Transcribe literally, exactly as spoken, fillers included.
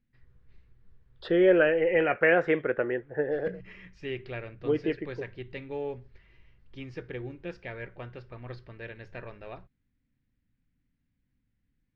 Sí, en la, en la peda siempre también. Sí, claro. Muy Entonces, pues típico. aquí tengo quince preguntas que a ver cuántas podemos responder en esta ronda, ¿va?